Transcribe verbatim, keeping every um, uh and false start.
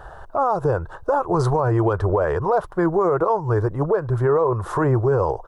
Ah, then, that was why you went away, and left me word only that you went of your own free will.